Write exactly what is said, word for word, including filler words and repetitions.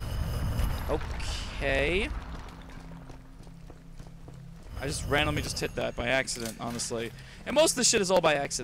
Okay. I just randomly just hit that by accident, honestly. And most of the shit is all by accident.